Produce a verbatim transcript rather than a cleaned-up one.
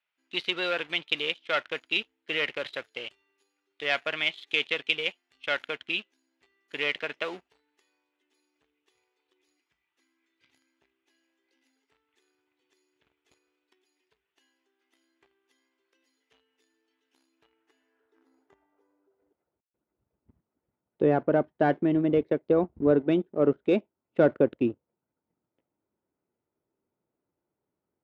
किसी भी वर्कबेंच के लिए शॉर्टकट की क्रिएट कर सकते हैं। तो यहाँ पर मैं स्केचर के लिए शॉर्टकट की क्रिएट करता हूँ। तो यहाँ पर आप स्टार्ट मेनू में देख सकते हो वर्कबेंच और उसके शॉर्टकट की।